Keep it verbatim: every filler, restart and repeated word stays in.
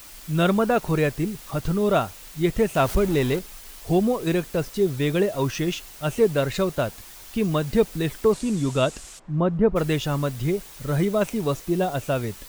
नर्मदा खोऱ्यातील हथनोरा येथे सापडलेले होमो इरेक्टसचे वेगळे अवशेष असे दर्शवतात की मध्य प्लेस्टोसीन युगात मध्य प्रदेशामध्ये रहिवासी वस्तीला असावेत.